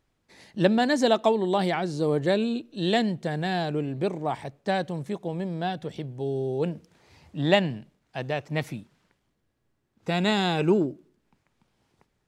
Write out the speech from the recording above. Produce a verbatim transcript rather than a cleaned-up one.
لما نزل قول الله عز وجل لن تنالوا البر حتى تنفقوا مما تحبون، لن أداة نفي، تنالوا